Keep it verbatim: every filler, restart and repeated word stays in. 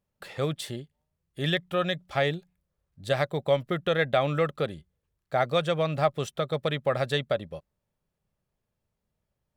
ହେଉଛି electronic file ଯାହାକୁ କମ୍ପ୍ୟୁଟରରେ ଡାଉନଲୋଡ୍ କରି କାଗଜବନ୍ଧା ପୁସ୍ତକ ପରି ପଢ଼ାଯାଇପାରିବ ।